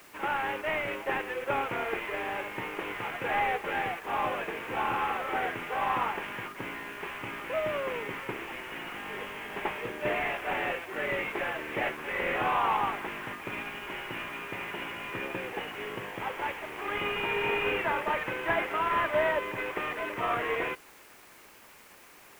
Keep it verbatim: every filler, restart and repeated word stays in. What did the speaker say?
My name's tattooed on her chest. My favorite poet is Robert Frost. Woo! The imagery just gets me off. I like to bleed, I like to shake my head.